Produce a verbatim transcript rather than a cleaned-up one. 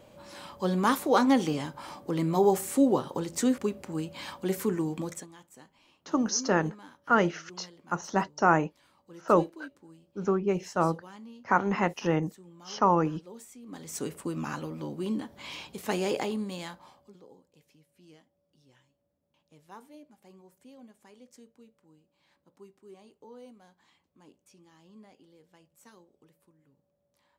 O le mafuanga lea, o le maua fua, o le tui pui pui, o le fulu mo tangata. Tungsten, aifft, athletau, ffowc, ddwyieithog, carnhedryn, lloi. Ma le soi fui malo lo wina, e fai ai ai mea o lo e fia i ai. E vave, ma fai ngofia o na fai le tui pui pui, ma pui pui ai oe ma mai tingaina i le vai tau o le fulu.